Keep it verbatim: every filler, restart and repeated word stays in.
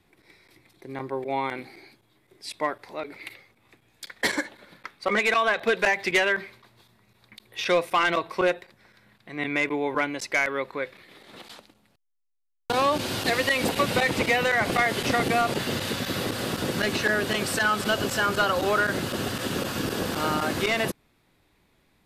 the number one spark plug. So I'm going to get all that put back together, show a final clip, and then maybe we'll run this guy real quick. So everything's put back together. I fired the truck up, make sure everything sounds, nothing sounds out of order. Uh, again, it's